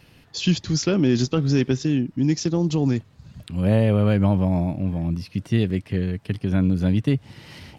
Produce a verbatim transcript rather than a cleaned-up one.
suivre tout cela, mais j'espère que vous avez passé une excellente journée. Ouais, ouais, ouais, ben on va en, on va en discuter avec euh, quelques-uns de nos invités.